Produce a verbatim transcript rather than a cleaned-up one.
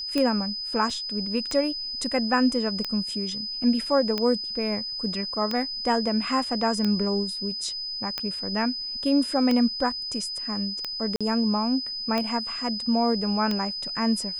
Philemon, flushed with victory, took advantage of the confusion, and before the worthy pair could recover, dealt them half a dozen blows which, luckily for them, came from an unpracticed hand, or the young monk might have had more than one life to answer